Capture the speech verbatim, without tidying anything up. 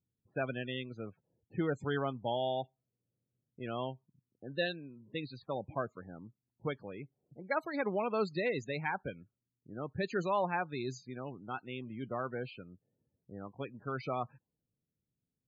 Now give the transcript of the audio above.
seven innings of two or three run ball, you know, and then things just fell apart for him quickly. And Guthrie had one of those days. They happen. You know, pitchers all have these, you know, not named Yu Darvish and, you know, Clayton Kershaw.